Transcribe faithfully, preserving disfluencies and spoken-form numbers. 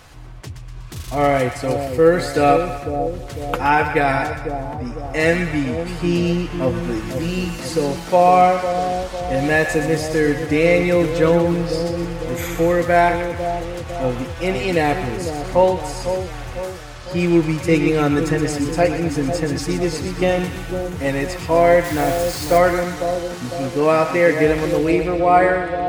Alright, so first up, I've got the M V P of the league so far, and that's a Mister Daniel Jones, the quarterback of the Indianapolis Colts. He will be taking on the Tennessee Titans in Tennessee this weekend, and it's hard not to start him. You can go out there, get him on the waiver wire,